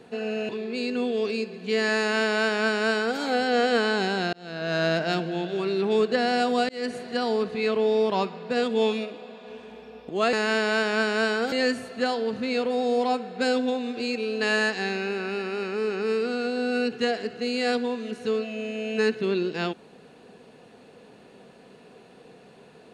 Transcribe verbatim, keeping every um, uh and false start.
مؤمنوا إذ جاءهم الهدى ويستغفروا ربهم ويستغفروا ربهم إلا أن تأتيهم سنة الأولين